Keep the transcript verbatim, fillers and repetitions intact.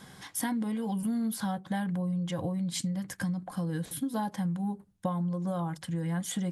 Sen böyle uzun saatler boyunca oyun içinde tıkanıp kalıyorsun. Zaten bu bağımlılığı artırıyor. Yani sürekli